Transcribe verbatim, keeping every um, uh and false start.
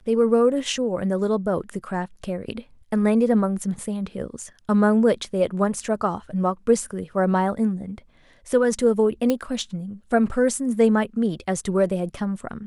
They were rowed ashore in the little boat the craft carried, and landed among some sandhills, among which they at once struck off and walked briskly for a mile inland, so as to avoid any questioning from persons they might meet as to where they had come from.